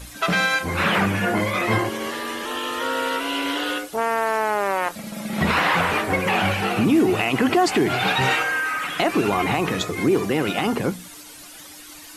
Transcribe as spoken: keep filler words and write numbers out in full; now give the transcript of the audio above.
New Anchor Custard. Everyone hankers for real dairy Anchor.